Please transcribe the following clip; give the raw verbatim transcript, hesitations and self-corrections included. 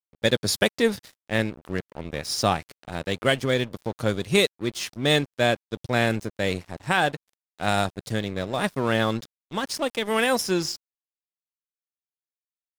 better perspective and grip on their psyche. Uh, they graduated before COVID hit, which meant that the plans that they had had uh, for turning their life around, much like everyone else's,